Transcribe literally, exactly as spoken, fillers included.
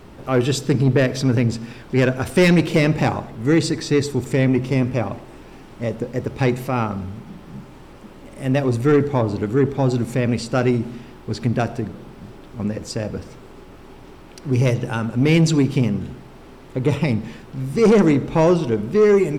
I was just thinking back some of the things. We had a, a family camp out, very successful family camp out at the, at the Pate Farm. And that was very positive. Very positive family study was conducted on that Sabbath. We had um, a men's weekend. Again, very positive, very